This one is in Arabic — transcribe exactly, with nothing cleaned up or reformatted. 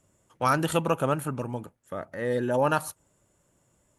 وعندي خبرة كمان في البرمجة، فلو انا